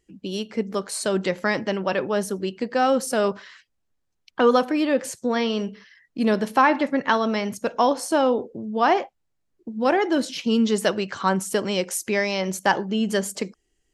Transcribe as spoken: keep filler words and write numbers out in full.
be could look so different than what it was a week ago. So I would love for you to explain, you know, the five different elements, but also what, what are those changes that we constantly experience that leads us to